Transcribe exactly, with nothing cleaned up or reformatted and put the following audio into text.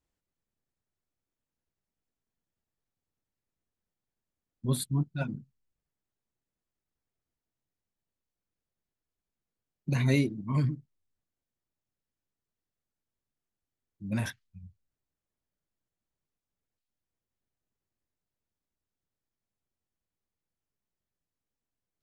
بص مثلا، ده حقيقي. ربنا يخليك.